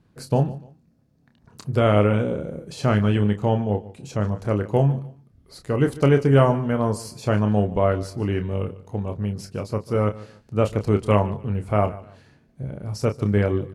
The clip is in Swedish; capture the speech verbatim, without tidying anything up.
sexton. Där China Unicom och China Telecom ska lyfta lite grann medan China Mobiles volymer kommer att minska. Så att det där ska ta ut varandra ungefär. Jag har sett en del